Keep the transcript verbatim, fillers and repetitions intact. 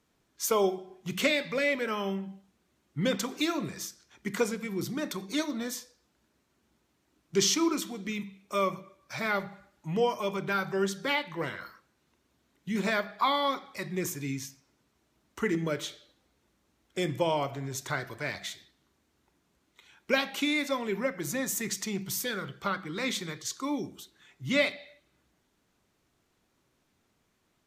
So you can't blame it on mental illness, because if it was mental illness, the shooters would be of have more of a diverse background. You have all ethnicities pretty much involved in this type of action. Black kids only represent sixteen percent of the population at the schools, yet